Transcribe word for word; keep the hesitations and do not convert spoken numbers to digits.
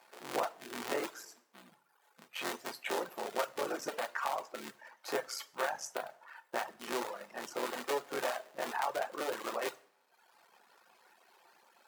what makes Jesus joyful? What, what is it that caused them to express that, that joy? And so we're going to go through that and how that really relates